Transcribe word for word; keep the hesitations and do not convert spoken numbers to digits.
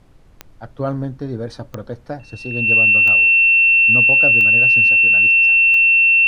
Actualmente diversas protestas se siguen llevando a cabo, no pocas de manera sensacionalista.